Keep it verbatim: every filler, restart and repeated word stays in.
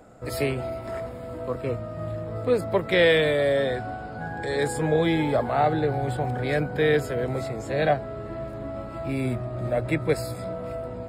Sí. ¿Por qué? Pues porque es muy amable, muy sonriente, se ve muy sincera. Y aquí pues